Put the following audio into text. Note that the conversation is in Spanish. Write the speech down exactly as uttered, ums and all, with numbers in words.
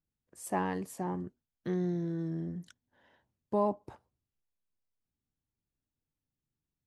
Salsa, mm, pop,